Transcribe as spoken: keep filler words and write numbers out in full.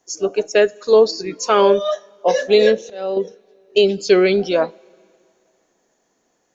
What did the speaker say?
is located close to the town of Lilienfeld in Thuringia.